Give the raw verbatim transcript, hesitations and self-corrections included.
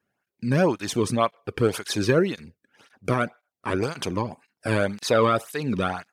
no, this was not the perfect cesarean, but I learned a lot. Um, so I think that